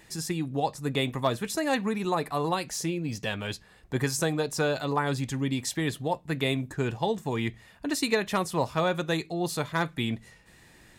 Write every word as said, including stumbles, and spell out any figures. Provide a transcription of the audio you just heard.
to see what the game provides, which is something I really like. I like seeing these demos because it's something that uh, allows you to really experience what the game could hold for you, and just so you get a chance, well, however, they also have been